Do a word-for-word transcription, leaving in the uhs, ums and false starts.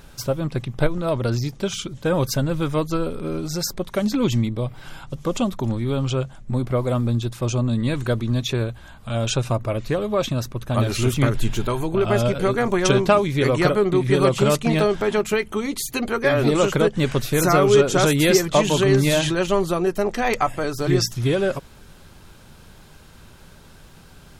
Stawiam taki pełny obraz i też tę ocenę wywodzę ze spotkań z ludźmi, bo od początku mówiłem, że mój program będzie tworzony nie w gabinecie szefa partii, ale właśnie na spotkaniach ale z ludźmi. Ale partii czytał w ogóle pański program? Bo ja czytał bym, i wielokro- jak ja bym był Piechocińskim, to bym powiedział, człowieku, idź z tym programem. Wielokrotnie no potwierdzał, że, że jest obok że jest mnie... źle rządzony ten kraj, a P S L jest... jest wiele